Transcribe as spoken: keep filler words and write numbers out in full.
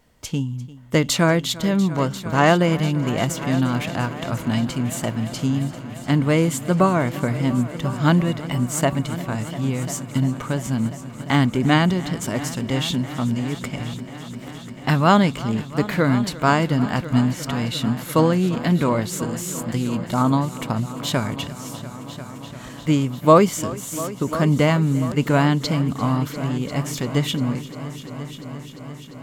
They charged him with violating the Espionage Act of nineteen seventeen and raised the bar for him to one hundred seventy-five years in prison and demanded his extradition from the U K. Ironically, the current Biden administration fully endorses the Donald Trump charges. The voices who condemn the granting of the extradition